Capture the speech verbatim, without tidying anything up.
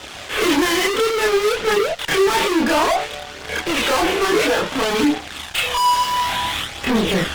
Isn't it really funny? Playing golf? Is golf funny? Not funny. Come here.